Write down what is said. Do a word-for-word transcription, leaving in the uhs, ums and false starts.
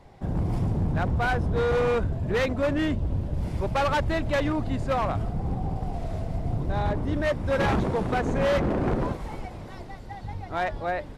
La passe de Ngoni. Faut pas le rater, le caillou qui sort là. On a dix mètres de large pour passer. Ouais, ouais.